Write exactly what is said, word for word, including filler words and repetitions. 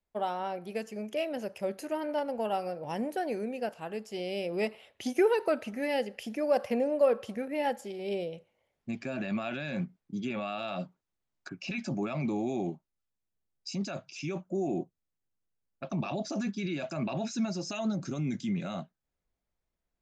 거랑 네가 지금 게임에서 결투를 한다는 거랑은 완전히 의미가 다르지. 왜 비교할 걸 비교해야지. 비교가 되는 걸 비교해야지. 그러니까 내 말은 이게 막 그 캐릭터 모양도 진짜 귀엽고 약간 마법사들끼리 약간 마법 쓰면서 싸우는 그런 느낌이야.